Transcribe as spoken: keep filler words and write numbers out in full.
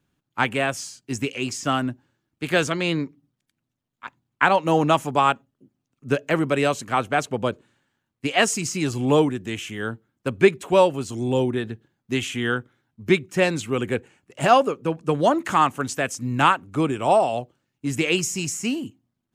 I guess, is the ace son. Because, I mean, I, I don't know enough about the everybody else in college basketball, but the S E C is loaded this year. The Big twelve was loaded this year. Big Ten's really good. Hell, the, the, the one conference that's not good at all is the A C C.